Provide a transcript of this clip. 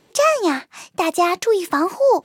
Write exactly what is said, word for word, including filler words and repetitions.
站呀，大家注意防护。